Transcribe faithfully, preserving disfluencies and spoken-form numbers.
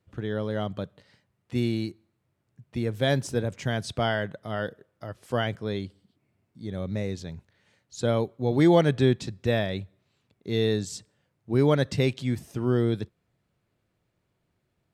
pretty early on, but the the events that have transpired are are frankly, you know, amazing. So what we want to do today is we want to take you through the